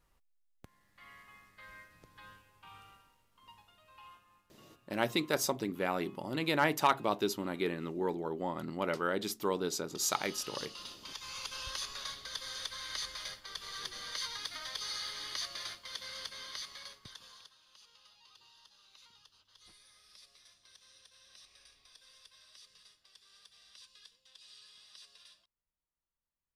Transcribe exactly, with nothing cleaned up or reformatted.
And I think that's something valuable. And again, I talk about this when I get into World War One and whatever. I just throw this as a side story.